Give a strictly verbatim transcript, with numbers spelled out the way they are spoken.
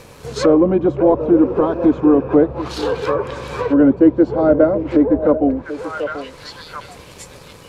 So let me just walk through the practice real quick. We're going to take this high bout, take a couple